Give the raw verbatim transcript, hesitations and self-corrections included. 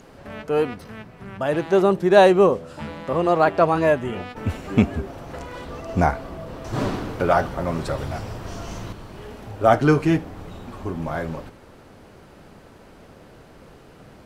তো বাইরেতে যখন ফিরে আইব তখন ওর রাগটা ভাঙাইয়া দিই। না, রাগ ভাঙানো যাবে না। রাগলে ওকে ওর মায়ের মতো।